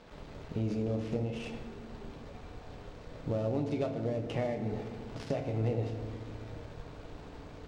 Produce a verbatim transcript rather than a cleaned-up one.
Easy enough finish. Well, once he got the red card in the second minute,